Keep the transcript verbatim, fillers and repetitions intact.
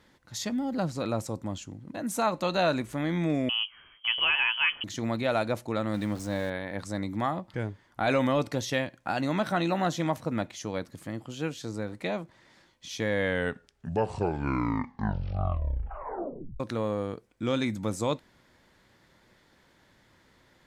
קשה מאוד לעשות משהו. בן שר, אתה יודע, לפעמים הוא... כשהוא מגיע לאגף, כולנו יודעים איך זה, איך זה נגמר. כן. היה לו מאוד קשה. אני אומר לך, אני לא מאשים אף אחד מהקישור ההתקפי. אני חושב שזה הרכב ש... בחר... לא, לא להתבזות.